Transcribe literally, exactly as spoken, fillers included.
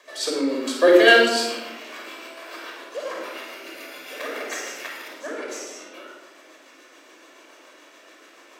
Some spray cans.